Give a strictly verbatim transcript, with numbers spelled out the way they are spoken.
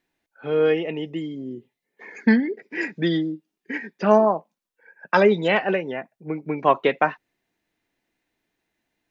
เฮ้ย อันนี้ดี ดี ชอบ อะไรอย่างเงี้ย อะไรอย่างเงี้ย มึง มึงพอเก็ตเปล่า?